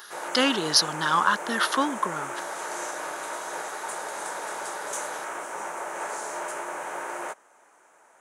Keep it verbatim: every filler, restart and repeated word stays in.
Dahlias are now at their full growth.